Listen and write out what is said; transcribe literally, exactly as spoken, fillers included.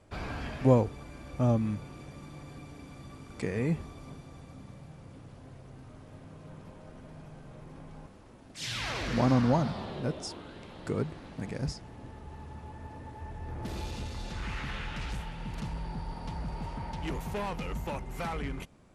Wow. Um. Oke. Okay. One on one. That's good, I guess. Your father fought valiantly.